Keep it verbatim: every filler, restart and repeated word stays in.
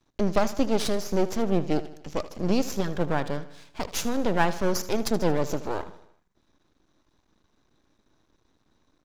Investigations later revealed that Lee's younger brother had thrown the rifles into the reservoir.